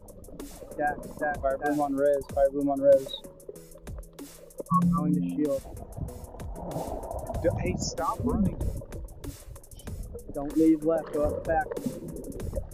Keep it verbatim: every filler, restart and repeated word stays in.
Stack, stack, Fire stack. Boom on res, fire boom on res. I'm going to shield. Hey, stop running. Don't leave left, go up the back.